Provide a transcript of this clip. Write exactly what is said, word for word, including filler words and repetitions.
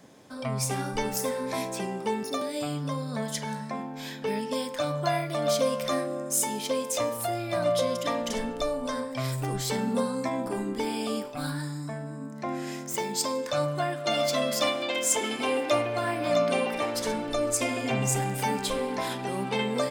小屋下天空最落船，二月桃花流水看，溪水青丝绕指转转不完，浮生梦共悲欢。三生桃花回秋山，细雨落花人独看，唱不尽相思曲。